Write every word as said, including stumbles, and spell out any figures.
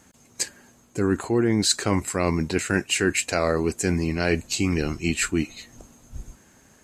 The recordings come from a different church tower within the United Kingdom each week.